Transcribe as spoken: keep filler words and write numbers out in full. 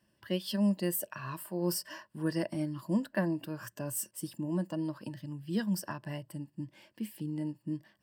Brechung des A F Os wurde ein Rundgang durch das sich momentan noch in Renovierungsarbeiten befindenden